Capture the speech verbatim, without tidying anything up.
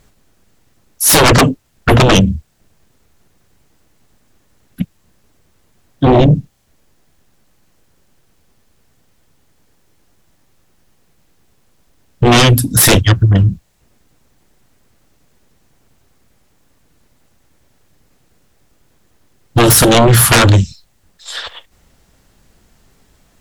Certo, eu também. Uhum. Muito, sim, eu também. Nossa, nem me fale.